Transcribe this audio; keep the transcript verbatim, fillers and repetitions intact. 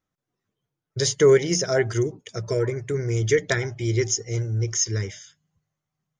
The stories are grouped according to major time periods in Nick's life.